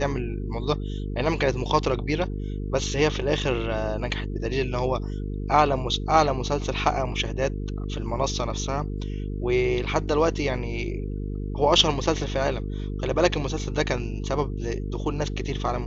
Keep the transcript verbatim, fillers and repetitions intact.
تعمل الموضوع ده. اي نعم كانت مخاطره كبيره، بس هي في الاخر آه، نجحت، بدليل ان هو اعلى مس... اعلى مسلسل حقق مشاهدات في المنصه نفسها. ولحد دلوقتي يعني هو اشهر مسلسل في العالم. خلي بالك المسلسل ده كان سبب لدخول ناس كتير في عالم